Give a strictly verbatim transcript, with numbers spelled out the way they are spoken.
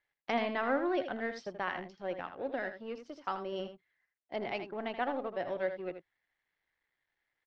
And I never really understood that until I got older. He used to tell me, and I, when I got a little bit older, he would